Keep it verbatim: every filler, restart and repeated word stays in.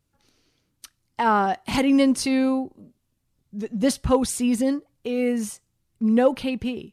uh, heading into th- this postseason is no K P.